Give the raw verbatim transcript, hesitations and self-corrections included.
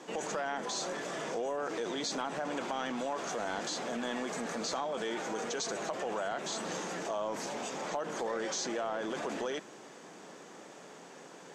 cracks, or at least not having to buy more cracks, and then we can consolidate with just a couple racks of hardcore H C I liquid blade.